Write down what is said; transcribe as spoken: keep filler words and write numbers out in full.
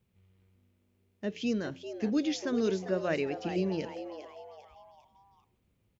Афина, ты будешь со мной разговаривать или нет?